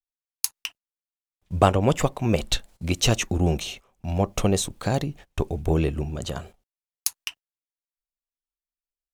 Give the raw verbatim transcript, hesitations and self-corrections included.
Bando mochwak mit gi chach urungi, motone sukari to obole lum majan.